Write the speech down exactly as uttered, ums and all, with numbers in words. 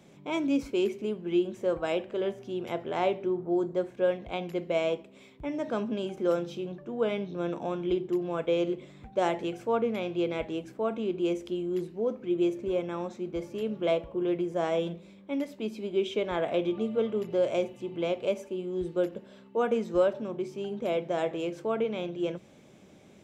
And this facelift brings a white color scheme applied to both the front and the back, and the company is launching two and one only two model. The R T X forty ninety and R T X forty eighty S K Us both previously announced with the same black cooler design, and the specifications are identical to the S three black S K Us, but what is worth noticing that the R T X forty ninety and